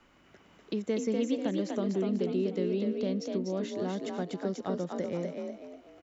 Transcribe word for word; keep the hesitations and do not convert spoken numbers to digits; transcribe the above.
If there's a heavy thunderstorm during the day, the rain tends to wash large particles out of the air.